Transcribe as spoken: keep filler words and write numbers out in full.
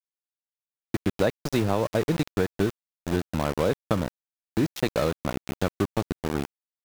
If you'd like to see how I integrate this with my Voice command, please check out my GitHub repository.